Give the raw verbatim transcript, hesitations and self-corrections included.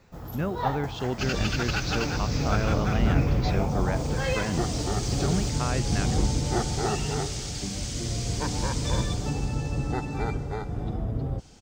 No other soldier enters so hostile a land, so bereft of friends. It's only Kai's natural.